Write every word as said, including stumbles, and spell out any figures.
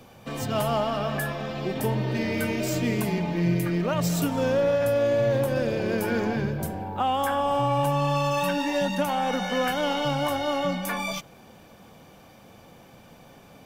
U kom ti si bila sve, a vjetar blag